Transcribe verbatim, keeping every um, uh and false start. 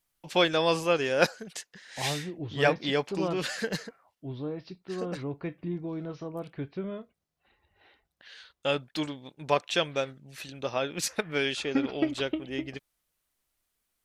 Top oynamazlar ya. Abi uzaya Yap yapıldı. çıktılar. Uzaya çıktılar. Rocket League oynasalar kötü mü? Ha, dur bakacağım ben bu filmde harbiden böyle şeyler olacak mı diye gidip